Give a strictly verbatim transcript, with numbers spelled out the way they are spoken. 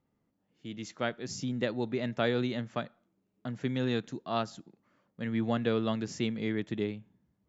he described a scene that will be entirely unfamiliar to us when we wander along the same area today